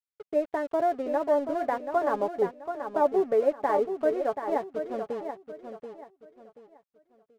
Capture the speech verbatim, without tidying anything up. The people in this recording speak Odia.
ସେ ତାଙ୍କର ଦୀନବନ୍ଧୁ ଡାକ ନାମକୁ ସବୁବେଳେ ତାରିଫ କରି ରଖି ଆସୁଛନ୍ତି।